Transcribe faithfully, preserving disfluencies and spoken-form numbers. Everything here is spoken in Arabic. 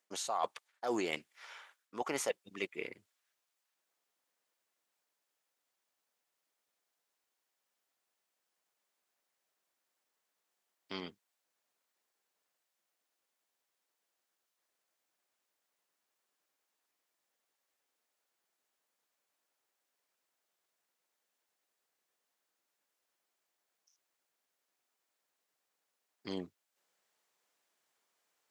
مش صعب قوي يعني. ممكن يسبب لك إيه؟ مم. مم.